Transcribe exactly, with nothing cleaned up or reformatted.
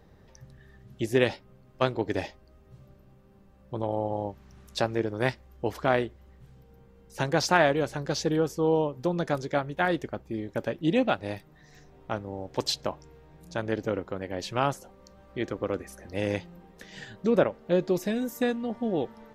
いずれバンコクでこのチャンネルのねオフ会参加したい、あるいは参加してる様子をどんな感じか見たいとかっていう方いればね、あのポチッとチャンネル登録お願いしますというところですかね。どうだろう、えっと先々の方